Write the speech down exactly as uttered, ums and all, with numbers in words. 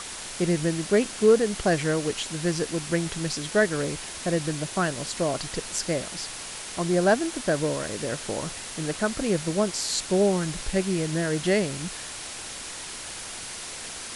It had been the great good and pleasure which the visit would bring to Missus Greggory that had been the final straw to tip the scales. On the eleventh of February, therefore, in the company of the once scorned Peggy and Mary Jane,